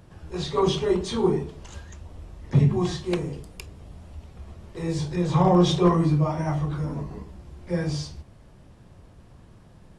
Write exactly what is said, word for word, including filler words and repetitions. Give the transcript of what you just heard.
Let's go straight to it. People scared. There's, there's horror stories about Africa. There's